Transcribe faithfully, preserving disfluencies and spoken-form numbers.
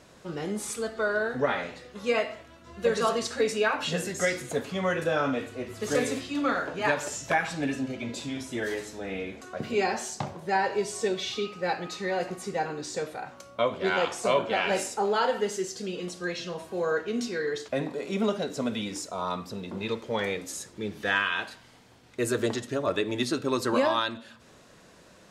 men's slipper. Right. Yet there's just all these crazy options. This is great sense of humor to them. It's, it's the great. sense of humor, yes. That's fashion that isn't taken too seriously. P S That is so chic, that material. I could see that on a sofa. Oh yeah, like, so, oh yes. Like, a lot of this is to me inspirational for interiors. And even looking at some of these, um, some of these needle points, I mean, that is a vintage pillow. I mean, these are the pillows that were yeah. on